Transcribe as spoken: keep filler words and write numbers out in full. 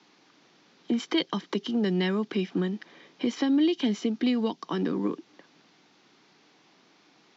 Instead of taking the narrow pavement, his family can simply walk on the road.